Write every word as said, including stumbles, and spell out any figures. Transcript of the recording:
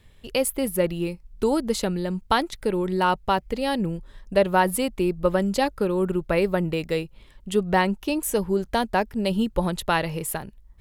ਇਸ ਦੇ ਜ਼ਰੀਏ ਦੋ ਦਸ਼ਮਲਵ ਪੰਜ ਕਰੋੜ ਲਾਭਪਾਤਰੀਆਂ ਨੂੰ ਦਰਵਾਜ਼ੇ ਤੇ ਬਵੰਜਾ ਕਰੋੜ ਰੁਪਏ ਵੰਡੇ ਗਏ, ਜੋ ਬੈਂਕਿੰਗ ਸਹੂਲਤਾਂ ਤੱਕ ਨਹੀਂ ਪਹੁੰਚ ਪਾ ਰਹੇ ਸਨ।